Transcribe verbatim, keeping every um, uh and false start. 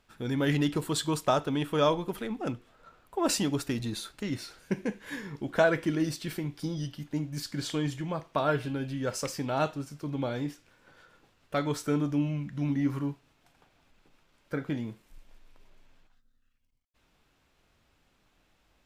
Eu não imaginei que eu fosse gostar também, foi algo que eu falei, mano, como assim eu gostei disso? Que isso? O cara que lê Stephen King, que tem descrições de uma página de assassinatos e tudo mais, tá gostando de um, de um livro tranquilinho.